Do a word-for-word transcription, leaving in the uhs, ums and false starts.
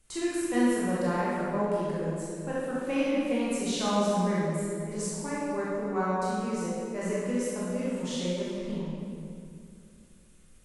Too expensive a dye for bulky goods, but for faded fancy shawls and ribbons, it is quite worth the while to use it, as it gives a beautiful shade of pink.